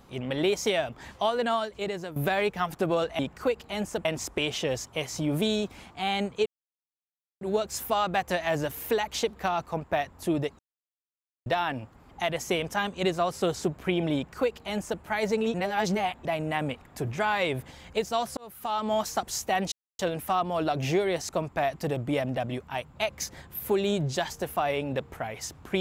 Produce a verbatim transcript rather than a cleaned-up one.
in Malaysia. All in all, it is a very comfortable and quick and spacious S U V, and it works far better as a flagship car compared to the sedan. At the same time, it is also supremely quick and surprisingly dynamic to drive. It's also far more substantial and far more luxurious compared to the B M W i X, fully justifying the price.